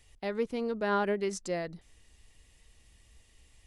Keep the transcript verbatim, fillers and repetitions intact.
Everything about it is dead.